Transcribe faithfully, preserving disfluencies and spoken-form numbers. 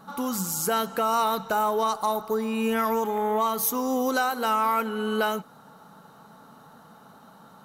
الزكاة وأطيعوا الرسول لعلكم